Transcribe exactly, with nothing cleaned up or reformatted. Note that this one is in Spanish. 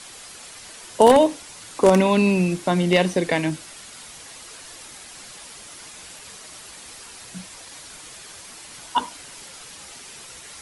O con un familiar cercano.